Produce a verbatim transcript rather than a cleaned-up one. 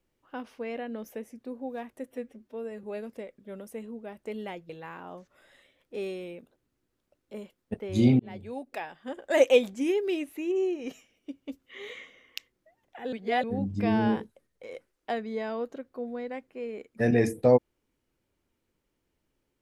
afuera. No sé si tú jugaste este tipo de juegos. te- yo no sé si jugaste la helado, eh, este, la Jimmy. yuca. El Jimmy, sí. La El yuca. Jimmy, eh, había otro, ¿cómo era que, el que stop.